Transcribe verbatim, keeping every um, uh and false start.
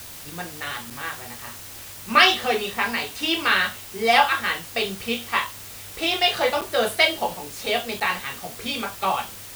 นี่มันนานมากเลยนะคะไม่เคยมีครั้งไหนที่มาแล้วอาหารเป็นพิษค่ะพี่ไม่เคยต้องเจอเส้นผมของเชฟในจานอาหารของพี่มาก่อน